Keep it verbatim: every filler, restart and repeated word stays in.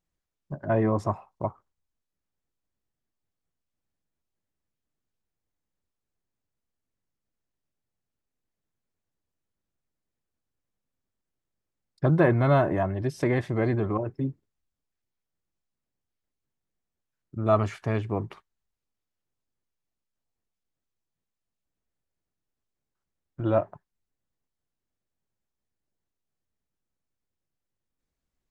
ايوه صح صح. تصدق ان انا يعني لسه جاي في بالي دلوقتي. لا ما شفتهاش برضو. لا.